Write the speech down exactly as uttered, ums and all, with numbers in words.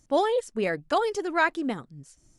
Boys, we are going to the Rocky Mountains.